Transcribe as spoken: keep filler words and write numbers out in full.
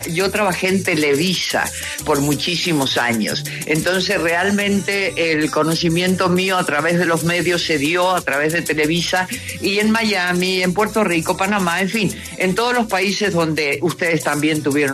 Yo trabajé en Televisa por muchísimos años, entonces realmente el conocimiento mío a través de los medios se dio a través de Televisa, y en Miami, en Puerto Rico, Panamá, en fin, en todos los países donde ustedes también tuvieron